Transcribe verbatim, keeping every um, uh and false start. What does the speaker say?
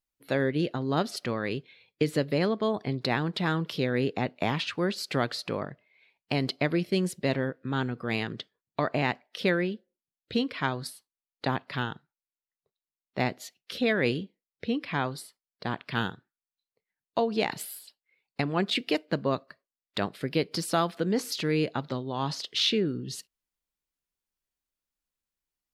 thirty, A Love Story, is available in downtown Cary at Ashworth's Drugstore and Everything's Better Monogrammed, or at cary pink house dot com. That's cary pink house dot com. Oh yes, and once you get the book, don't forget to solve the mystery of the lost shoes.